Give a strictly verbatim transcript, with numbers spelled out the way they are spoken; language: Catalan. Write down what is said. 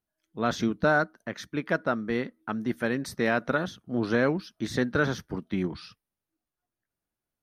La ciutat explica també amb diferents teatres, museus i centres esportius.